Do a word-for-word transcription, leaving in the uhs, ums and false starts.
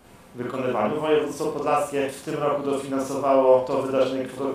wykonywaniu. Województwo podlaskie w tym roku dofinansowało to wydarzenie kwotą